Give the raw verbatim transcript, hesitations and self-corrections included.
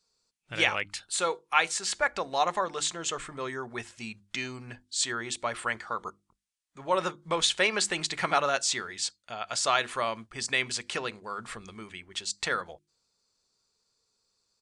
that yeah. I liked. So I suspect a lot of our listeners are familiar with the Dune series by Frank Herbert. One of the most famous things to come out of that series, uh, aside from his name is a killing word from the movie, which is terrible,